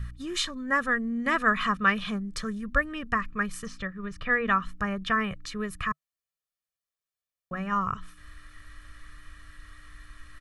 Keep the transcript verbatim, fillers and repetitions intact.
You shall never, never have my hen till you bring me back my sister who was carried off by a giant to his castle way off.